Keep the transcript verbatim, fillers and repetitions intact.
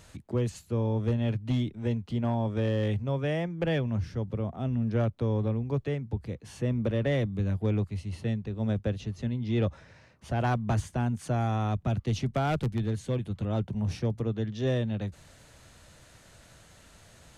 di questo venerdì ventinove novembre, uno sciopero annunciato da lungo tempo che sembrerebbe, da quello che si sente come percezione in giro, sarà abbastanza partecipato, più del solito. Tra l'altro uno sciopero del genere